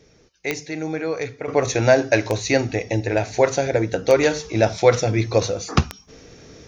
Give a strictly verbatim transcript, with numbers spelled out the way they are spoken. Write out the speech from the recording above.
Este número es proporcional al cociente entre las fuerzas gravitatorias y las fuerzas viscosas.